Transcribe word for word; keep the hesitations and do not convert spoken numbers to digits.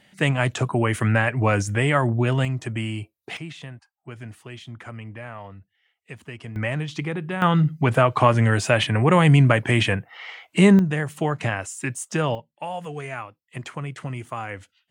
thing I took away from that was they are willing to be patient with inflation coming down if they can manage to get it down without causing a recession. And what do I mean by patient? In their forecasts, it's still all the way out in twenty twenty-five.